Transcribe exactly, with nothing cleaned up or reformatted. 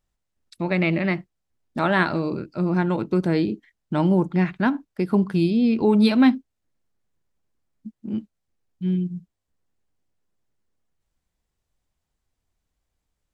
Có cái này nữa này, đó là ở ở Hà Nội tôi thấy nó ngột ngạt lắm, cái không khí ô nhiễm ấy. Ừ. Ừ.